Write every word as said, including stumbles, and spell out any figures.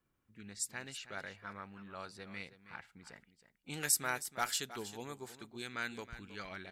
دونستنش برای هممون لازمه حرف میزنیم. این قسمت بخش دوم گفتگوی من با پوریا عالمی.